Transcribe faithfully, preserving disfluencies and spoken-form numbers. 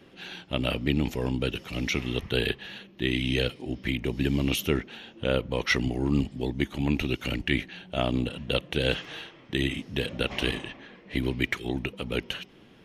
And I've been informed by the council that the, the uh, O P W Minister, uh, Boxer Moran, will be coming to the county, and that, uh, the, the, that uh, he will be told about